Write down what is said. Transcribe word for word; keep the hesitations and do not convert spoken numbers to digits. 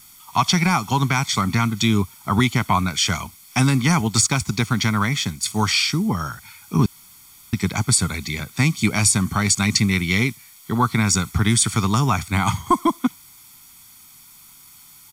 I'll check it out. Golden Bachelor. I'm down to do a recap on that show. And then, yeah, we'll discuss the different generations for sure. Ooh, really good episode idea. Thank you, S M Price nineteen eighty-eight. You're working as a producer for The Low Life now.